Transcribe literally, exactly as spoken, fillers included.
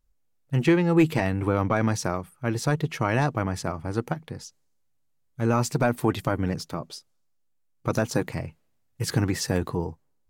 And during a weekend where I'm by myself, I decide to try it out by myself as a practice. I last about forty-five minutes tops. But that's okay. It's going to be so cool.